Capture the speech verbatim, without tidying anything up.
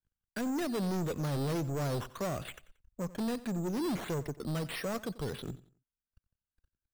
I never knew that my leg wires crossed or connected with any circuit that might shock a person.